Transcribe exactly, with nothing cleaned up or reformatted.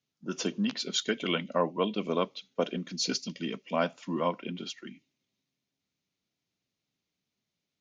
The techniques of scheduling are well developed but inconsistently applied throughout industry.